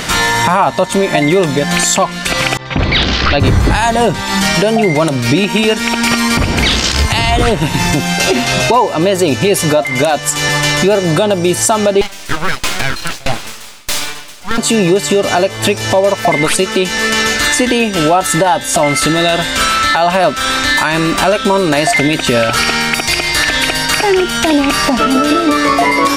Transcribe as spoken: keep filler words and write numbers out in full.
Haha, touch me and you'll get shocked. Lagi, aduh, don't you wanna be here? Aduh. Wow, amazing, he's got guts. You're gonna be somebody. Can't you use your electric power for the city? City, what's that? Sounds similar. I'll help. I'm Elecmon, nice to meet you.